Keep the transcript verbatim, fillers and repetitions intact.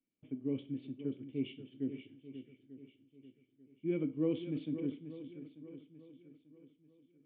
a gross misinterpretation of Scripture. You have a gross misinterpretation.